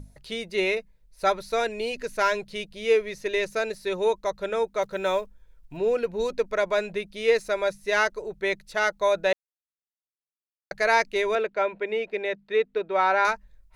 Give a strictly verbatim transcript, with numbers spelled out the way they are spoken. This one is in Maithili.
आँखि जे सबसँ नीक सांख्यिकीय विश्लेषण सेहो कखनहु कखनहु मूलभूत प्रबन्धकीय समस्याक उपेक्षा कऽ दैत अछि जकरा केवल कम्पनीक नेतृत्व द्वारा